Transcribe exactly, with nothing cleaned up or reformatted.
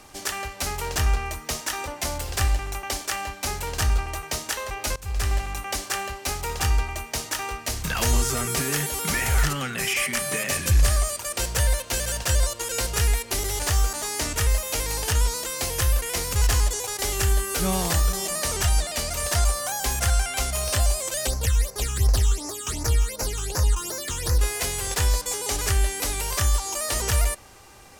نوازنده مهران شیردل.